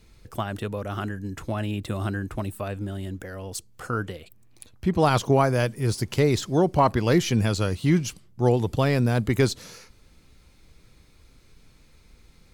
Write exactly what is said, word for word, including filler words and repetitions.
climbed to about one hundred twenty to one hundred twenty-five million barrels per day. People ask why that is the case. World population has a huge role to play in that because